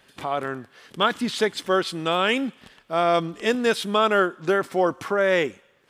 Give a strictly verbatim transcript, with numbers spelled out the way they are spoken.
pattern. Matthew six, verse nine, um, in this manner, therefore, pray.